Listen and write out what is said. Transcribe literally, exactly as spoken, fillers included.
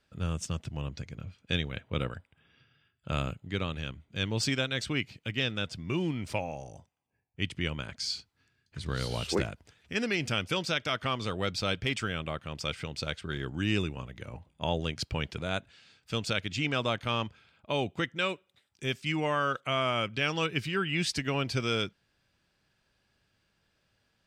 No, that's not the one I'm thinking of. Anyway, whatever. Uh, good on him. And we'll see that next week. Again, that's Moonfall. H B O Max is where you'll watch Sweet. that. In the meantime, film sack dot com is our website. Patreon.com slash filmsacks where you really want to go. All links point to that. filmsack at gmail dot com. Oh, quick note. If you are uh, download, if you're used to going to the